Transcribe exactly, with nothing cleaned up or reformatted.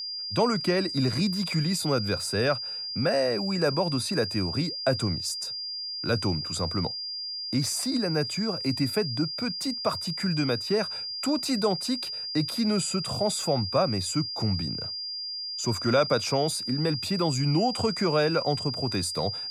dans lequel il ridiculise son adversaire, mais où il aborde aussi la théorie atomiste. L'atome, tout simplement. Et si la nature était faite de petites particules de matière, toutes identiques et qui ne se transforment pas mais se combinent. Sauf que là, pas de chance, il met le pied dans une autre querelle entre protestants,